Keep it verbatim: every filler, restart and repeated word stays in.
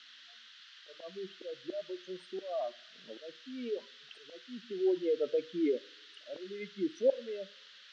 Потому что для большинства в России казаки сегодня это такие ролевики в форме,